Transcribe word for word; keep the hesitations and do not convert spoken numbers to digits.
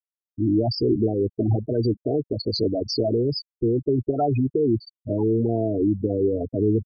E essa, com representantes da sociedade cearense tenta interagir com isso. É uma ideia, talvez